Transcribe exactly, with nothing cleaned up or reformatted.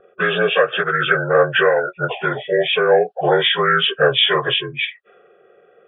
Business activities in Nanjing include wholesale, groceries, and services.